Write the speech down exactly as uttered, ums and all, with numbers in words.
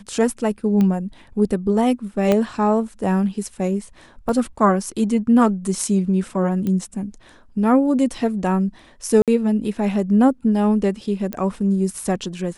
dressed like a woman, with a black veil half down his face, but of course it did not deceive me for an instant, nor would it have done so even if I had not known that he had often used such a dress.